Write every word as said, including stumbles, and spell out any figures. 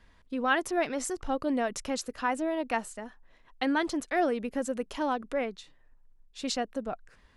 He wanted to write Missus Polk a note to catch the Kaiser and Augusta, and luncheons early because of the Kellogg Bridge. She shut the book.